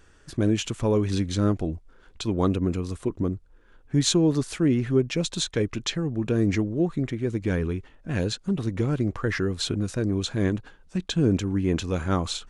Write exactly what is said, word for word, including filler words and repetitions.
managed to follow his example, to the wonderment of the footman, who saw the three who had just escaped a terrible danger walking together gaily as, under the guiding pressure of Sir Nathaniel's hand, they turned to re-enter the house.